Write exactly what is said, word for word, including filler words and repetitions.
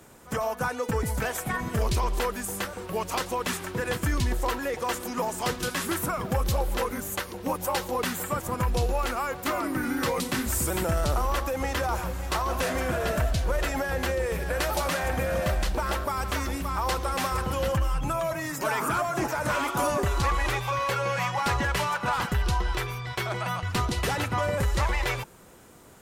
Your guy no go invest. Watch out for this, watch out for this. They dey feel me from Lagos to Los Angeles. Listen, watch out for this, watch out for this. That's your number one high ten million this. I want the media, I want the media. Where the men dey, they dey for men dey. Back party, I want a mato. No reason, for example, no reason. Give me the photo, you want your butter.